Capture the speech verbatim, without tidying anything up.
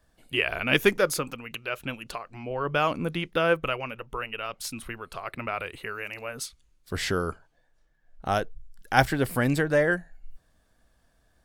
Yeah, and I think that's something we could definitely talk more about in the deep dive, but I wanted to bring it up since we were talking about it here anyways. For sure. Uh, after the friends are there,